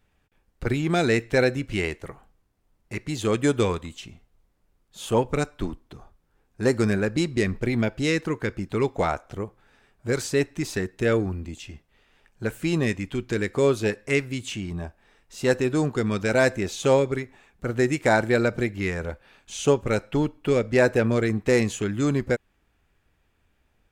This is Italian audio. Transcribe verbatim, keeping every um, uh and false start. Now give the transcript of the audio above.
Prima lettera di Pietro, episodio dodici. Soprattutto. Leggo nella Bibbia in Prima Pietro, capitolo quattro, versetti sette a undici. La fine di tutte le cose è vicina. Siate dunque moderati e sobri per dedicarvi alla preghiera. Soprattutto abbiate amore intenso gli uni per